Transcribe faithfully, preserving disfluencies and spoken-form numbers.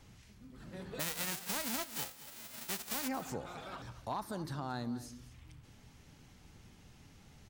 and, and it's quite helpful. It's quite helpful. Oftentimes,